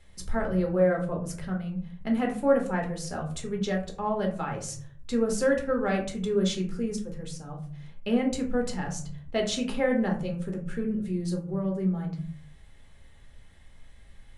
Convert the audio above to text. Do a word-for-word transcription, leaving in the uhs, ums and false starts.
was partly aware of what was coming, and had fortified herself to reject all advice, to assert her right to do as she pleased with herself, and to protest that she cared nothing for the prudent views of worldly minded.